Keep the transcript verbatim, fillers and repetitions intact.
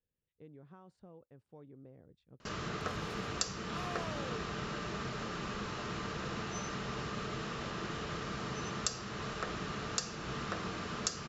in your household and for your marriage. Okay. Oh!